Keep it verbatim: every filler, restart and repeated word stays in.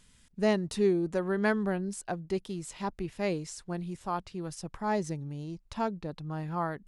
Then, too, the remembrance of Dickie's happy face when he thought he was surprising me tugged at my heart.